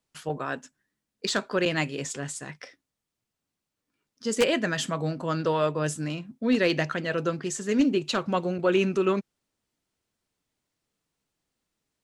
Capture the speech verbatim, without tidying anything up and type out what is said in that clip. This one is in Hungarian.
fogad, és akkor én egész leszek. És ezért érdemes magunkon dolgozni. Újra ide kanyarodunk vissza, azért mindig csak magunkból indulunk.